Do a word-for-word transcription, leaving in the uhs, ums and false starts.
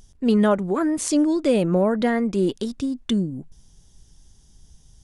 Me not one single day more than day eighty-two.